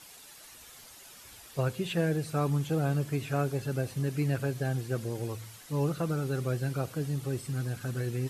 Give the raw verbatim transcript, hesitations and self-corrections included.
Bakı şəhəri Sabunçu rayonu Pirşağı qəsəbəsində bir nəfər dənizdə boğulub. Doğru xəbər Azərbaycan Qafqaz İnfo istinadən xəbər verir.